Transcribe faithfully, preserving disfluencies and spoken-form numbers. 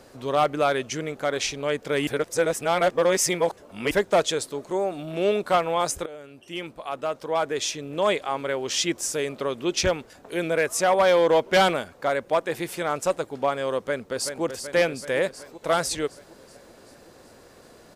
durabilă regiuni în care și noi trăim. Am efectuat acest lucru, munca noastră în timp a dat roade și noi am reușit să introducem în rețeaua europeană, care poate fi finanțată cu bani europeni, pe scurt T E N T, Transeuropean.